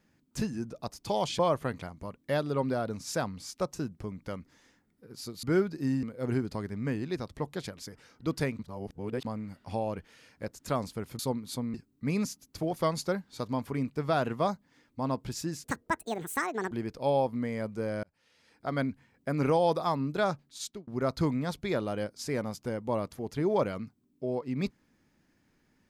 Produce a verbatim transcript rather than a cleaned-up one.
tid att ta för Frank Lampard eller om det är den sämsta tidpunkten så bud i överhuvudtaget är möjligt att plocka Chelsea. Då tänker man att man har ett transfer som, som minst två fönster så att man får inte värva. Man har precis tappat Eden Hazard. Man har blivit av med eh, ja, men, en rad andra stora, tunga spelare senaste bara två, tre åren. Och i mitt